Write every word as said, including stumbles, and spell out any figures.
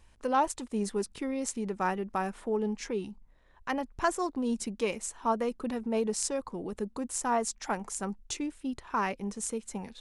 The last of these was curiously divided by a fallen tree, and it puzzled me to guess how they could have made a circle with a good-sized trunk some two feet high intersecting it.